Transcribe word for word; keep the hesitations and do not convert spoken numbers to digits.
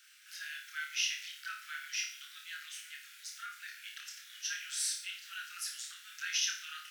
Pojawi się winda, pojawią się udogodnienia dla osób niepełnosprawnych i to w połączeniu z piękną relacją z nowym wejściem do ratunkowego.